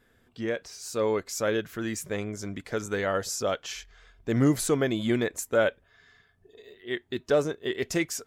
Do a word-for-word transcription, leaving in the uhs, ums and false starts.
get so excited for these things, and because they are such, they move so many units that it, it doesn't, it, it takes